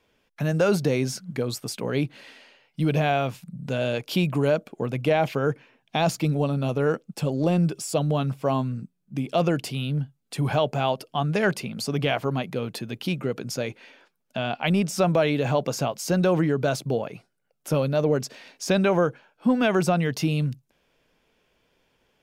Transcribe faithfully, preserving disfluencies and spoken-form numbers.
And in those days, goes the story, you would have the key grip or the gaffer asking one another to lend someone from the other team to help out on their team. So the gaffer might go to the key grip and say, uh, I need somebody to help us out. Send over your best boy. So in other words, send over whomever's on your team